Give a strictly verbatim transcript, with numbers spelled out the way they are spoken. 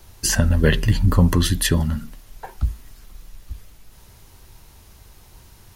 seiner weltlichen Kompositionen.